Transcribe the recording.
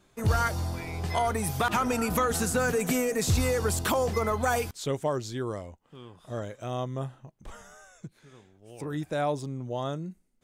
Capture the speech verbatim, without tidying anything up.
Rock. All these, how many verses of the year this year is Cole gonna write? So far, zero. Ugh. All right, um, three thousand one.